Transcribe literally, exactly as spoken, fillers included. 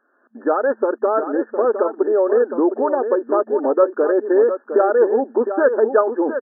જ્યારે સરકાર નિષ્ફળ કંપનીઓને લોકોના પૈસાથી મદદ કરે છે ત્યારે હું ગુસ્સે થઈ જાઉં છું।